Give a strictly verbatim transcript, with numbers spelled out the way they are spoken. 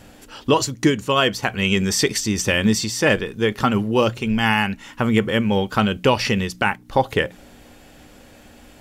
Lots of good vibes happening in the sixties there. And as you said, the kind of working man having a bit more kind of dosh in his back pocket.